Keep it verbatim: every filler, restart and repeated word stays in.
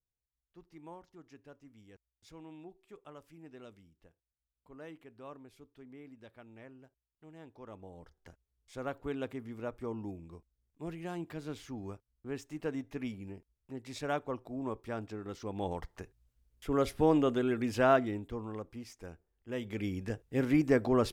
Tutti morti o gettati via, sono un mucchio alla fine della vita. Colei che dorme sotto i meli da cannella non è ancora morta, sarà quella che vivrà più a lungo. Morirà in casa sua, vestita di trine, e ci sarà qualcuno a piangere la sua morte. Sulla sponda delle risaie intorno alla pista lei grida e ride a gola